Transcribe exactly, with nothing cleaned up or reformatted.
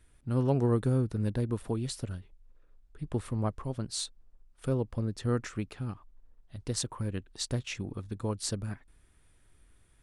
No longer ago than the day before yesterday, people from my province fell upon the territory Ka and desecrated a statue of the god Sabak.